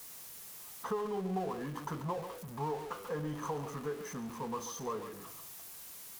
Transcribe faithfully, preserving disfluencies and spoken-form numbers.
Colonel Lloyd could not brook any contradiction from a slave.